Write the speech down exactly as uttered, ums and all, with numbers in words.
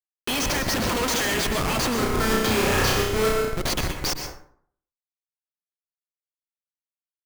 These types of coasters were also referred to as reward coasters.